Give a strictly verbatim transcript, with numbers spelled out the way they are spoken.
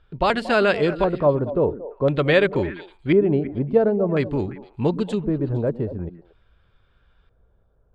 పాఠశాల ఏర్పాటు కావడంతో కొంతమేరకు వీరిని విద్యారంగం వైపు మొగ్గు చూపే విధంగా చేసింది.